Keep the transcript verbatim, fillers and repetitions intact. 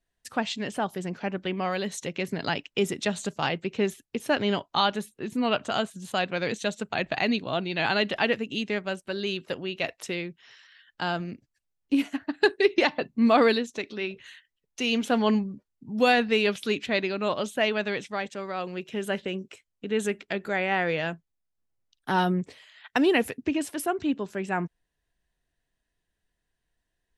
question itself is incredibly moralistic, isn't it? Like, is it justified? Because it's certainly not our just it's not up to us to decide whether it's justified for anyone, you know. And I, I don't think either of us believe that we get to um yeah yeah moralistically deem someone worthy of sleep training or not, or say whether it's right or wrong, because I think it is a, a grey area. um I mean, you know, because for some people, for example,